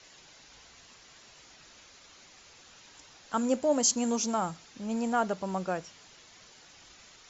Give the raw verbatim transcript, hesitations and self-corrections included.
а мне помощь не нужна мне не надо помогать